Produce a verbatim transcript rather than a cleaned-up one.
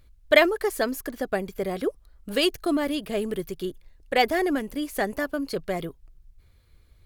ప్రముఖ సంస్కృత పండితురాలు వేద్ కుమారి ఘయి మృతికి ప్రధానమంత్రి సంతాపం చెప్పారు.